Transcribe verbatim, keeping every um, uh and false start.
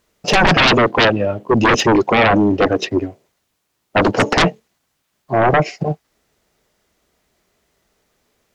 챙겨가야 될 거 아니야. 그거 네가 챙길 거야? 아니면 내가 챙겨? 나도 보태? 어, 알았어.